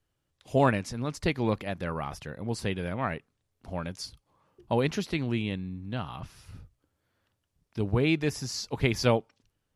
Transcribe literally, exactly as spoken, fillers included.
Hornets, and let's take a look at their roster, and we'll say to them, all right, Hornets. Oh, interestingly enough, the way this is... Okay, so